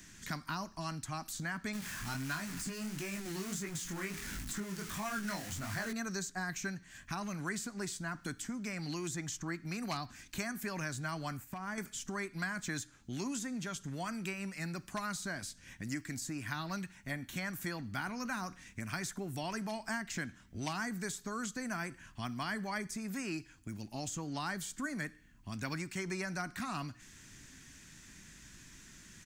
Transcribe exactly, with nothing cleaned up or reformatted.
come out on top, snapping a nineteen game losing streak to the Cardinals. Now, heading into this action, Howland recently snapped a two game losing streak. Meanwhile, Canfield has now won five straight matches, losing just one game in the process. And you can see Howland and Canfield battle it out in high school volleyball action live this Thursday night on My Y T V. We will also live stream it on W K B N dot com.